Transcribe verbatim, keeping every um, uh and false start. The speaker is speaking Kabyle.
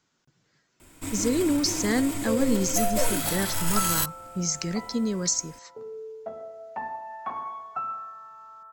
Zrin wussan awal yezzi di taddart merra, yezger akkin i wasif.